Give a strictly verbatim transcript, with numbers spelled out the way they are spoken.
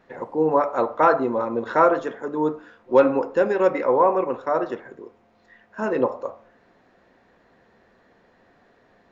الحكومة القادمة من خارج الحدود والمؤتمرة بأوامر من خارج الحدود. هذه نقطة.